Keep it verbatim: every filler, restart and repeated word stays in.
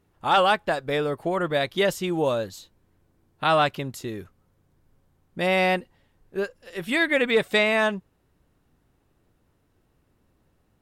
I like that Baylor quarterback. Yes, he was. I like him too. Man, if you're going to be a fan,